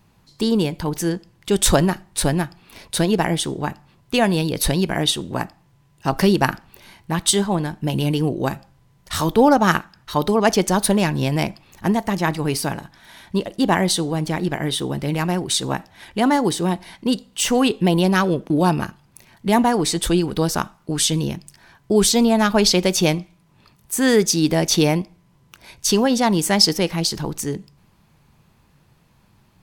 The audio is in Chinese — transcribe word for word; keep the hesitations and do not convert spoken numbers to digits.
第一年投资就存啊存啊存一百二十五万，第二年也存一百二十五万，好，可以吧？然后之后呢，每年领五万，好多了吧？好多了吧，而且只要存两年呢，啊，那大家就会算了。你一百二十五万加一百二十五万等于两百五十万，两百五十万你除以每年拿五五万嘛，两百五十除以五多少？五十年，五十年拿回谁的钱？自己的钱。请问一下，你三十岁开始投资，